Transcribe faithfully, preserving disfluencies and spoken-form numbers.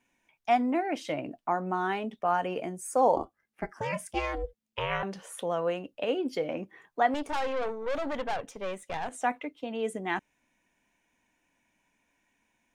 and nourishing our mind, body, and soul for clear skin and slowing aging. Let me tell you a little bit about today's guest. Doctor Kinney is a natural